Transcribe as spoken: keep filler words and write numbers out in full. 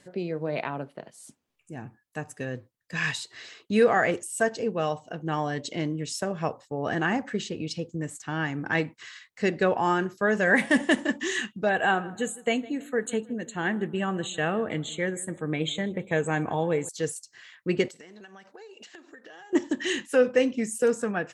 be your way out of this. Yeah, that's good. Gosh, you are a, such a wealth of knowledge and you're so helpful. And I appreciate you taking this time. I could go on further, but um, just thank you for taking the time to be on the show and share this information, because I'm always just, we get to the end and I'm like, wait, we're done. So thank you so, so much.